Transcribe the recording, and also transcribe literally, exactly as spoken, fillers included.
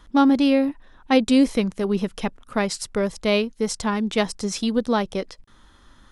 Mamma dear, I do think that we have kept Christ's birthday this time just as he would like it.